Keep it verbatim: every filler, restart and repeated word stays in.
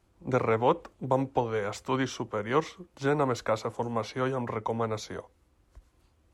De rebot, van poder estudis superiors gent amb escassa formació i amb recomanació.